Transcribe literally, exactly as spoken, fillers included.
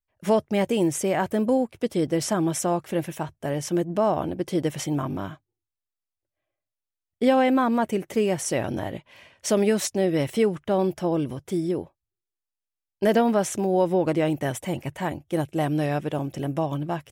Fått mig att inse att en bok betyder samma sak för en författare som ett barn betyder för sin mamma. Jag är mamma till tre söner som just nu är fjorton, tolv och tio. När de var små vågade jag inte ens tänka tanken att lämna över dem till en barnvakt